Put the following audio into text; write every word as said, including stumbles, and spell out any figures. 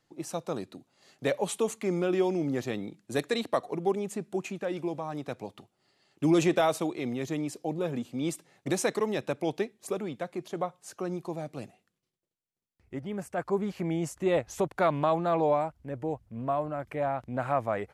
i satelitů. Jde o stovky milionů měření, ze kterých pak odborníci počítají globální teplotu. Důležitá jsou i měření z odlehlých míst, kde se kromě teploty sledují taky třeba skleníkové plyny. Jedním z takových míst je sopka Mauna Loa nebo Mauna Kea na Havaji.